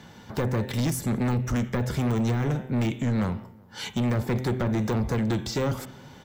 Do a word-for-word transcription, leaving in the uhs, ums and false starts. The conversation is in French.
Cataclysme non plus patrimonial, mais humain. Il n'affecte pas des dentelles de pierre